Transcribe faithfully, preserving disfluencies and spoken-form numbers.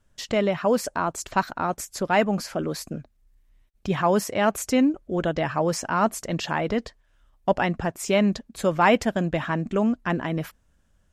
Stelle Hausarzt, Facharzt zu Reibungsverlusten. Die Hausärztin oder der Hausarzt entscheidet, ob ein Patient zur weiteren Behandlung an eine